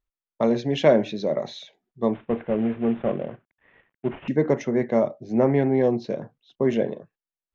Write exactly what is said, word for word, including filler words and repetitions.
Ale zmieszałem się zaraz, bom spotkał mnie zmęczone, uczciwego człowieka znamionujące spojrzenie.